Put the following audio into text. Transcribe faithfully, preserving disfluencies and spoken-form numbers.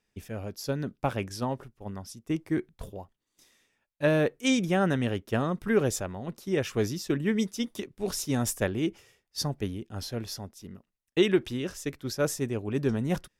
Jennifer Hudson, par exemple, pour n'en citer que trois. Euh, et il y a un Américain, plus récemment, qui a choisi ce lieu mythique pour s'y installer sans payer un seul centime. Et le pire, c'est que tout ça s'est déroulé de manière tout